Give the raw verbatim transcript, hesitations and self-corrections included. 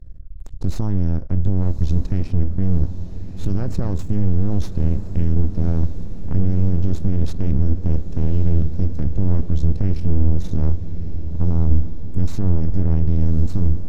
to sign a, a dual representation agreement. So that's how it's viewed in real estate, and uh, I know you had just made a statement that uh, you didn't think that dual representation was uh, um, necessarily a good idea, and some